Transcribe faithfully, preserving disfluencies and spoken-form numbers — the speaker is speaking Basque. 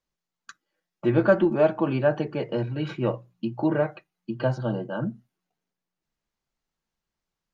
Debekatu beharko lirateke erlijio ikurrak ikasgeletan?